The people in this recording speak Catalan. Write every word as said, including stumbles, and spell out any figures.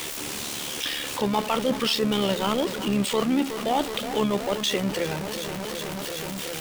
Com a part del procediment legal, l'informe pot o no pot ser entregat.